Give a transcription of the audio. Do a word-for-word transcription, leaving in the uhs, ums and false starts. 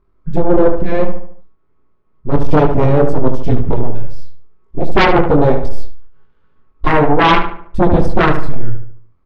Doing okay? Let's shake hands and let's jump into this. We start with the links. A lot to discuss here.